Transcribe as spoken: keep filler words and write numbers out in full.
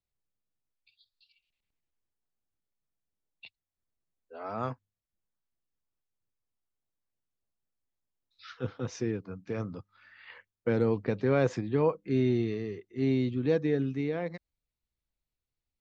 Ya, sí, te entiendo. Pero, ¿qué te iba a decir yo? Y, y Juliet, ¿y el día en